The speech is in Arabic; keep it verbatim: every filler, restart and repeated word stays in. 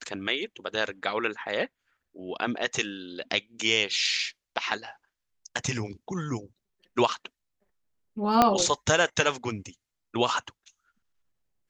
كان ميت وبعدها رجعوه للحياة، وقام قتل الجيش بحالها، قتلهم كلهم لوحده واو. قصاد ثلاثة آلاف جندي لوحده.